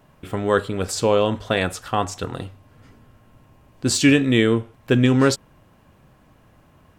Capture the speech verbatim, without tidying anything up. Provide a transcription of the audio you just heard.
from working with soil and plants constantly. The student knew the numerous